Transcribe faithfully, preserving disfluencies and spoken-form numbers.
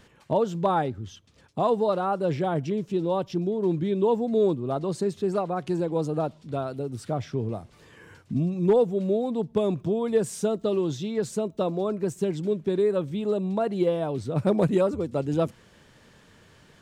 Aos bairros Alvorada, Jardim, Filote, Murumbi, Novo Mundo. Lá não sei se vocês lavar aqueles negócios da, da, da, dos cachorros lá. Novo Mundo, Pampulha, Santa Luzia, Santa Mônica, Sergismundo Pereira, Vila Marielza. A Marielza, coitada, já...